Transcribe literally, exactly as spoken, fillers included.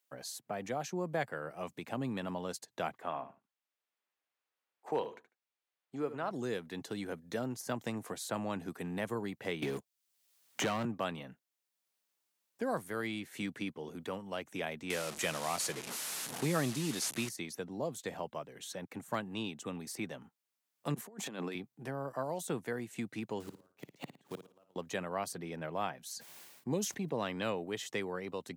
by Joshua Becker of becoming minimalist dot com. Quote, "You have not lived until you have done something for someone who can never repay you." John Bunyan. There are very few people who don't like the idea of generosity. We are indeed a species that loves to help others and confront needs when we see them. Unfortunately, there are also very few people who are content with a level of generosity in their lives. Most people I know wish they were able to